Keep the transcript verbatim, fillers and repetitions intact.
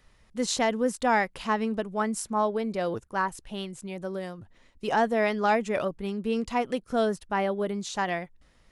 The shed was dark, having but one small window with glass panes near the loom, the other and larger opening being tightly closed by a wooden shutter.